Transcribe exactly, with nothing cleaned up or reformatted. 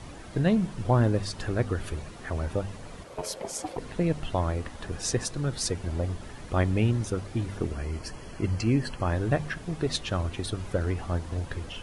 The name wireless telegraphy, however, is specifically applied to a system of signalling by means of ether waves induced by electrical discharges of very high voltage.